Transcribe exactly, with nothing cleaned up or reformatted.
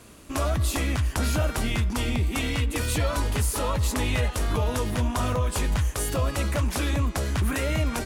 Ночи, жаркие дни и девчонки сочные голову морочит с тоником джин. Время